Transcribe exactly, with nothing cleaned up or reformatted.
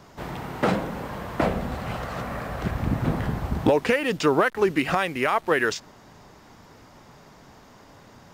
Located directly behind the operators